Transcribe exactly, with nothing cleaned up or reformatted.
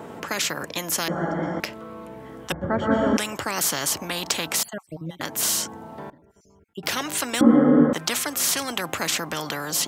pressure inside the tank. The pressure building process may take several minutes. Become familiar with the different cylinder pressure builders